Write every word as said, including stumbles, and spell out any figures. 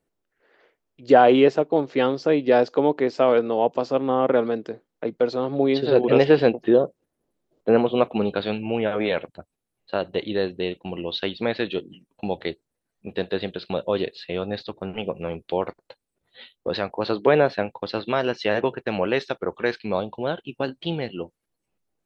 Ya hay esa confianza y ya es como que, sabes, no va a pasar nada realmente. Hay personas muy Sí, o sea, en inseguras. ese sentido tenemos una comunicación muy abierta. O sea, de- y desde como los seis meses yo como que intenté siempre es como, oye, sé honesto conmigo, no importa. O sean cosas buenas, sean cosas malas, si hay algo que te molesta, pero crees que me va a incomodar, igual dímelo.